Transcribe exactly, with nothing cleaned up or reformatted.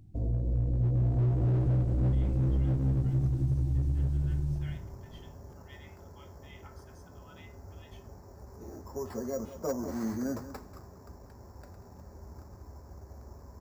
Of course, I got a stubborn one here.